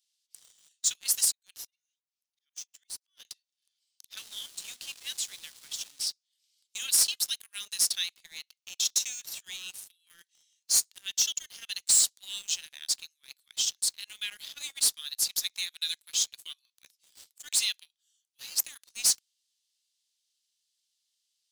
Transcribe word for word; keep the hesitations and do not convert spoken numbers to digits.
So is this a good thing? How should you respond? How long do you keep answering their questions? You know, it seems like around this time period, age two, three, four, uh, children have an explosion of asking why questions. And no matter how you respond, it seems like they have another question to follow up with. For example, why is there a police